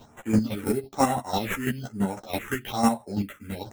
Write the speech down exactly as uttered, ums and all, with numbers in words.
in Europa, Asien, Nordafrika und Nord